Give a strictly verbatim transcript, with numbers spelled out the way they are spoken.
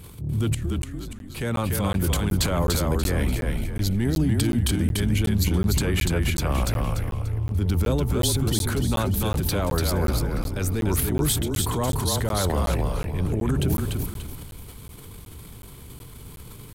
The truth cannot find the Twin Towers in the game is merely due to the engine's limitation at the time. The developers simply could not fit the towers in, as they were forced to crop the skyline in order to